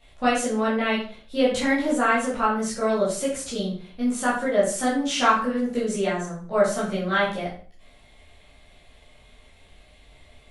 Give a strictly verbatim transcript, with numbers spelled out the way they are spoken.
Twice in one night, he had turned his eyes upon this girl of sixteen and suffered a sudden shock of enthusiasm, or something like it.